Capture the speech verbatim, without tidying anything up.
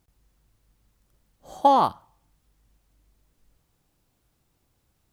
画